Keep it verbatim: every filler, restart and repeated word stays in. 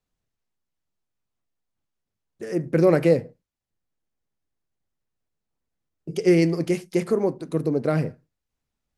Eh, perdona, ¿qué? ¿Qué, eh, no, ¿qué es, qué es cormo- cortometraje?